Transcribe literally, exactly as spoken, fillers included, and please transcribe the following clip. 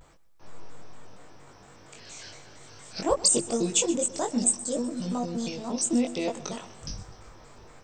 Робзи получил бесплатный скилл молниеносный Эдгар.